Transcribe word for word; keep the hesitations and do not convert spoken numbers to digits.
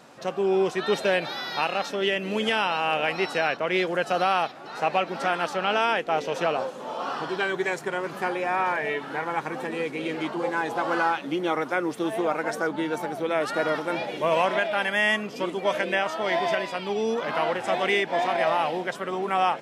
Txatu zituzten arrazoien muina gainditzea, eta hori guretzat da zapalkuntza nazionala eta soziala. Kontutan edukita ezker abertzalea, behar bada jarritzaile gehien dituena, ez dagoela linea horretan, uste duzu arrakasta eduki dezakezuela ezker horretan? Bueno, gaur bertan hemen sortuko jende asko ikusi ahal izan dugu, eta guretzat hori pozarria da. Guk espero duguna da